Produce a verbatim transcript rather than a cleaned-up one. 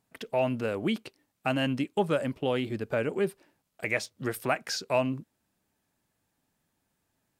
on the week, and then the other employee who they're paired up with, I guess, reflects on